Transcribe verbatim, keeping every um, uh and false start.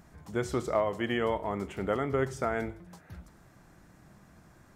This was our video on the Trendelenburg sign.